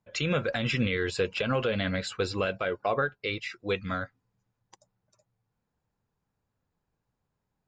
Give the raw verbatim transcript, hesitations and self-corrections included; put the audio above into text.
A team of engineers at General Dynamics was led by Robert H. Widmer.